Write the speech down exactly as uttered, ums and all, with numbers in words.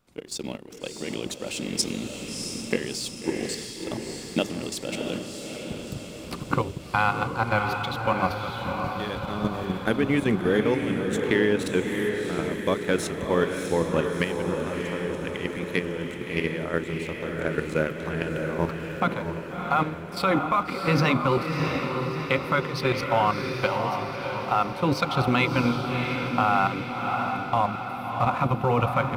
Very similar with like regular expressions and various rules, so nothing really special there. Cool. Uh, and there was just one last question. Yeah, um, I've been using Gradle, and I was curious if uh, Buck has support for like Maven repositories, like A P K and A A Rs and stuff like that, or is that planned at all? Okay. Um, so Buck is a build. It focuses on build. Um, tools such as Maven um, um, uh, have a broader focus